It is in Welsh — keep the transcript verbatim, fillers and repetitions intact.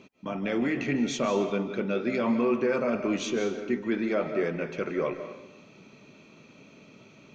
Mae newid hinsawdd yn cynyddu amlder a dwysedd digwyddiadau naturiol.